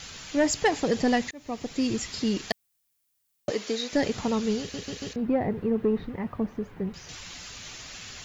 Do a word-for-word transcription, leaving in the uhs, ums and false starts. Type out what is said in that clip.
Respect for intellectual property is key in digital economy, media and innovation ecosystems.